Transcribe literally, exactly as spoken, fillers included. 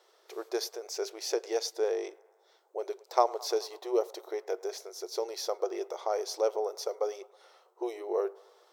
or distance, as we said yesterday, when the Talmud says you do have to create that distance, it's only somebody at the highest level and somebody who you are